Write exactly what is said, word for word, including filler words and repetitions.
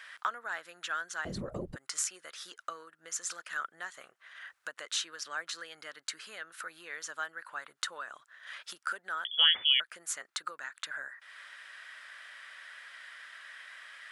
On arriving, John's eyes were opened to see that he owed Missus Lecount nothing, but that she was largely indebted to him for years of unrequited toil. He could not or consent to go back to her.